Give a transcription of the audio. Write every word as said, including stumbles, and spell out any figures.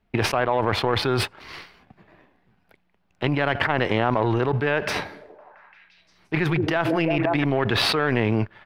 to cite all of our sources. And yet I kind of am a little bit, because we definitely need to be more discerning